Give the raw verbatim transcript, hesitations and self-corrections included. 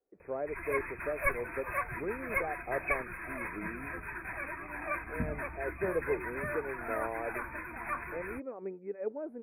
Try to stay professional, but bringing that up on T V and as sort of a wink and a nod, and even, I mean, you know, it wasn't